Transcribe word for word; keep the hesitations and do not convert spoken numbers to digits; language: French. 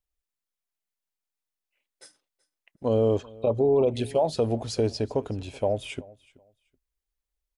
Euh, ça vaut la différence? Ça vaut que c'est c'est quoi comme différence? Je sais-